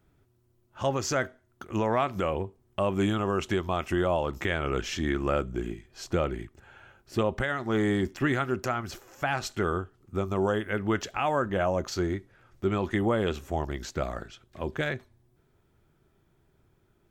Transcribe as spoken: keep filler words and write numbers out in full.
Helvesek Laurando of the University of Montreal in Canada. She led the study. So apparently three hundred times faster than the rate at which our galaxy, the Milky Way, is forming stars. Okay?